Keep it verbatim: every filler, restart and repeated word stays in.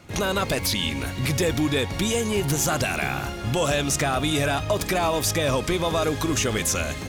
Na Petřín, kde bude pěnit zadara. Bohémská výhra od královského pivovaru Krušovice.